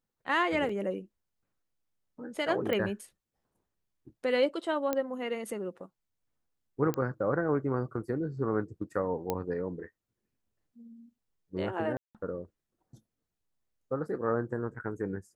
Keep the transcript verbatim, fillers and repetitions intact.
Ah, ya la vi, ya la vi. Bueno, está Será un bonita. remix, pero había escuchado voz de mujer en ese grupo. Bueno, pues hasta ahora las últimas dos canciones solamente he escuchado voz de hombre. Mm. No en la Deja ver. final, pero solo sí, probablemente en otras canciones.